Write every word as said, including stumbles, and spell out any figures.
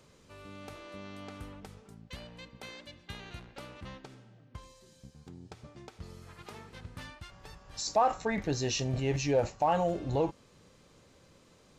Spot free position gives you a final low